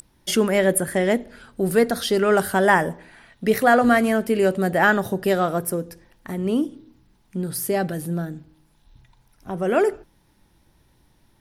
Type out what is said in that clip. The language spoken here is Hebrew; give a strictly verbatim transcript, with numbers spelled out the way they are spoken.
שום ארץ אחרת, ובטח שלא לחלל. בכלל לא מעניין אותי להיות מדען או חוקר ארצות. אני נוסע בזמן. אבל לא